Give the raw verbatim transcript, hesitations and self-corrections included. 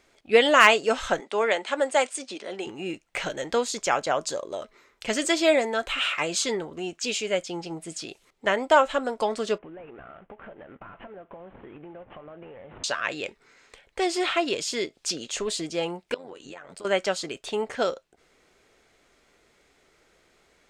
原来有很多人他们在自己的领域可能都是佼佼者了，可是这些人呢，他还是努力继续在精进自己。难道他们工作就不累吗？不可能吧，他们的工时一定都长到令人傻眼。但是他也是挤出时间跟我一样坐在教室里听课。